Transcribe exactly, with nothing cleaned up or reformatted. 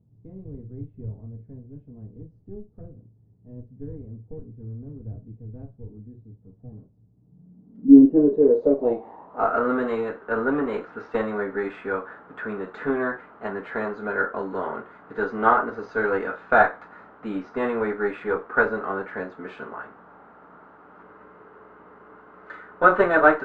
scanning wave ratio on the transmission line is still present, and it's very important to remember that because that's what reduces performance. The antenna tuner simply uh, eliminate, eliminates the standing wave ratio between the tuner and the transmitter alone. It does not necessarily affect the standing wave ratio present on the transmission line. One thing I'd like to